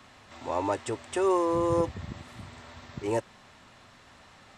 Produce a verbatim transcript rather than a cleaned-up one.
Muhammad Cup Cup. Ingat